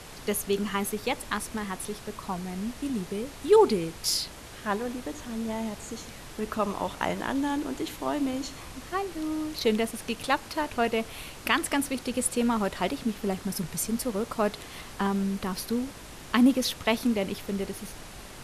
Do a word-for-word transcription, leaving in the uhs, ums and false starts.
Deswegen heiße ich jetzt erstmal herzlich willkommen die liebe Judith. Hallo liebe Tanja, herzlich willkommen auch allen anderen und ich freue mich. Hallo, schön, dass es geklappt hat. Heute ganz, ganz wichtiges Thema. Heute halte ich mich vielleicht mal so ein bisschen zurück. Heute ähm, darfst du einiges sprechen, denn ich finde, das ist